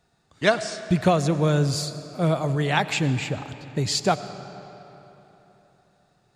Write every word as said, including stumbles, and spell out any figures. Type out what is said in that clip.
Yes. Because it was a, a reaction shot. They stuck